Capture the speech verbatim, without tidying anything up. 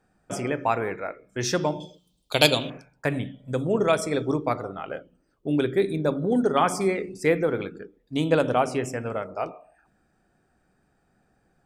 ராசிகளை பார்வையிடுறார். ரிஷபம், கடகம், கன்னி இந்த மூன்று ராசிகளை குரு பார்க்கறதுனால உங்களுக்கு இந்த மூன்று ராசியை சேர்ந்தவர்களுக்கு, நீங்கள் அந்த ராசியை சேர்ந்தவராக இருந்தால்